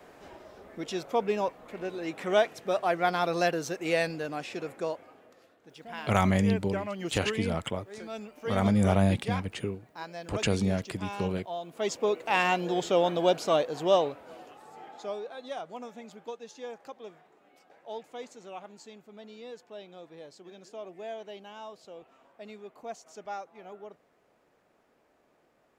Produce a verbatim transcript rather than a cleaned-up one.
which is probably not politically correct, but I ran out of letters at the end and I should have got the Japan. Rameny boli ťažký základ. Rameny na raňajky na večeru počas nejaký výkovek. On Facebook and also on the website as well. So uh, yeah, one of the things we've got this year, a couple of old faces that I haven't seen for many years playing over here. So we're going to start a where are they now? So any requests about, you know, what